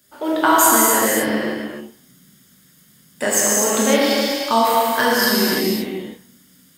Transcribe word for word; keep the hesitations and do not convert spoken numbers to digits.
und Ausländerinnen. Das Grundrecht auf Asyl.